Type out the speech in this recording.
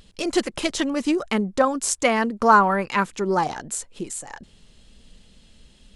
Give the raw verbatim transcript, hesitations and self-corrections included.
"Into the kitchen with you, and don't stand glowering after lads," he said.